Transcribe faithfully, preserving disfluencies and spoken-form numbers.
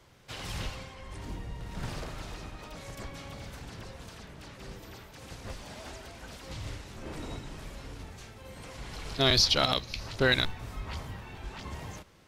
Nice job. Very nice.